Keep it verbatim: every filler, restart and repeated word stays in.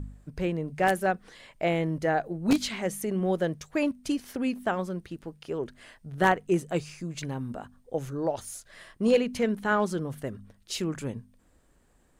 campaign in Gaza, and uh, which has seen more than twenty-three thousand people killed. That is a huge number of loss. Nearly ten thousand of them children.